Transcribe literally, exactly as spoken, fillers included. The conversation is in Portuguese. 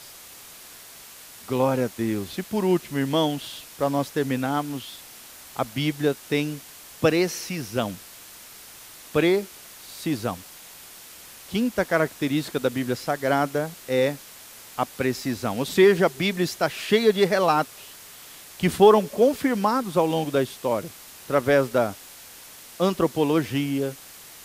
Glória a Deus. E por último, irmãos, para nós terminarmos, a Bíblia tem precisão. Precisão. Quinta característica da Bíblia Sagrada é a precisão. Ou seja, a Bíblia está cheia de relatos que foram confirmados ao longo da história, através da antropologia,